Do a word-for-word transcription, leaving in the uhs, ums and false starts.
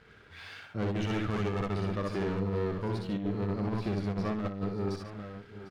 Jeżeli chodzi o reprezentację Polski, emocje związane z